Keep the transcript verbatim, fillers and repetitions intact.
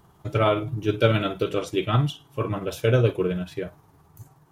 central, juntament amb tots els lligands, formen l'esfera de coordinació.